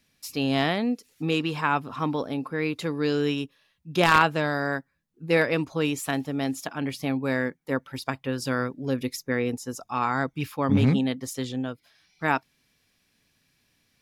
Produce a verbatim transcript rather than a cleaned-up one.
stand, maybe have humble inquiry to really gather their employee sentiments to understand where their perspectives or lived experiences are before mm-hmm. making a decision of perhaps